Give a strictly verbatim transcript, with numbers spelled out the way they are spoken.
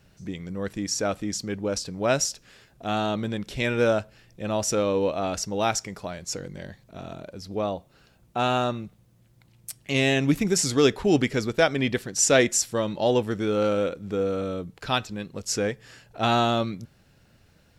being the Northeast, Southeast, Midwest, and West. Um, and then Canada and also uh, some Alaskan clients are in there uh, as well. Um, and we think this is really cool because with that many different sites from all over the the continent, let's say, um,